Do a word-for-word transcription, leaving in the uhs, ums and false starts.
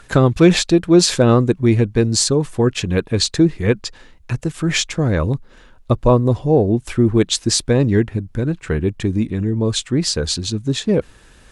accomplished, it was found that we had been so fortunate as to hit, at the first trial, upon the hole through which the Spaniard had penetrated to the innermost recesses of the ship.